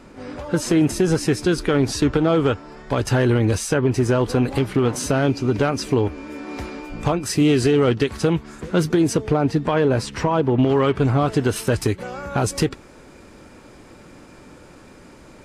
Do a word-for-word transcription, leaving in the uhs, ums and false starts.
has seen Scissor Sisters going supernova by tailoring a seventies Elton-influenced sound to the dance floor. Punk's Year Zero dictum has been supplanted by a less tribal, more open-hearted aesthetic, as typical.